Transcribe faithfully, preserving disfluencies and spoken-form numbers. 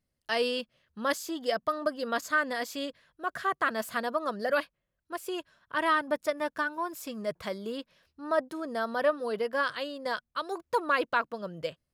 ꯑꯩ ꯃꯁꯤꯒꯤ ꯑꯄꯪꯕꯒꯤ ꯃꯁꯥꯟꯅ ꯑꯁꯤ ꯃꯈꯥ ꯇꯥꯅ ꯁꯥꯟꯅꯕ ꯉꯝꯂꯔꯣꯏ꯫ ꯃꯁꯤ ꯑꯔꯥꯟꯕ ꯆꯠꯅ ꯀꯥꯡꯂꯣꯟꯁꯤꯡꯅ ꯊꯜꯂꯤ, ꯃꯗꯨꯅ ꯃꯔꯝ ꯑꯣꯏꯔꯒ ꯑꯩꯅ ꯑꯃꯨꯛꯇ ꯃꯥꯏ ꯄꯥꯛꯄ ꯉꯝꯗꯦ꯫